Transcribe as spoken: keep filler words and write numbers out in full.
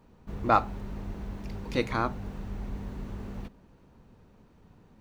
แบบโอเคครับ